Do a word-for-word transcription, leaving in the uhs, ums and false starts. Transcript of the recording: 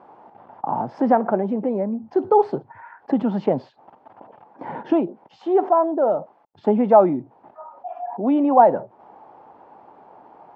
啊，思想的可能性更严密，这都是，这就是现实。所以西方的神学教育无一例外的